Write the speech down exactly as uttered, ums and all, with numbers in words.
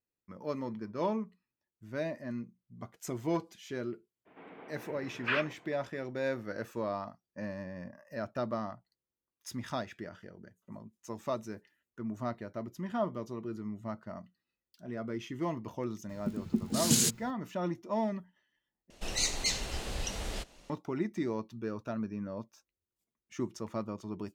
מאוד מאוד גדול, והן בקצוות של איפה האי שוויון השפיע הכי הרבה, ואיפה ההאטה בצמיחה השפיע הכי הרבה. כלומר, צרפת זה במובהק ההאטה בצמיחה, ובארצות הברית זה במובהק העלייה באי שוויון, ובכל זאת זה נראה די אותו דבר, וגם אפשר לטעון מאוד פוליטיות באותן מדינות, שוב, צרפת וארצות הברית